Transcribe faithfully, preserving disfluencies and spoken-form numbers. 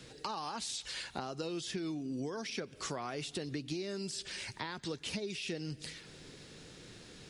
us, uh, those who worship Christ, and begins application